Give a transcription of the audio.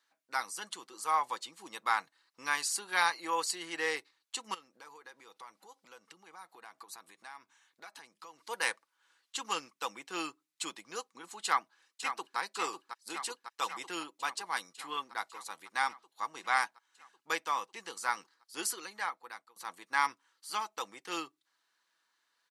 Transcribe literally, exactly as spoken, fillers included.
Đảng Dân Chủ Tự Do và Chính phủ Nhật Bản, ngài Suga Yoshihide chúc mừng Đại hội đại biểu toàn quốc lần thứ mười ba của Đảng Cộng sản Việt Nam đã thành công tốt đẹp. Chúc mừng Tổng Bí thư, Chủ tịch nước Nguyễn Phú Trọng tiếp tục tái cử giữ chức Tổng Bí thư Ban Chấp hành Trung ương Đảng Cộng sản Việt Nam khóa mười ba, bày tỏ tin tưởng rằng dưới sự lãnh đạo của Đảng Cộng sản Việt Nam do Tổng Bí thư